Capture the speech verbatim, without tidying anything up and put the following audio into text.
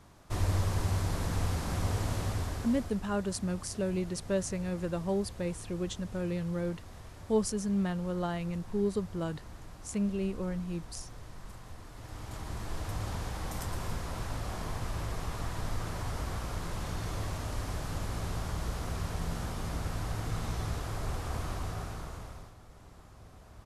Amid the powder smoke slowly dispersing over the whole space through which Napoleon rode, horses and men were lying in pools of blood, singly or in heaps.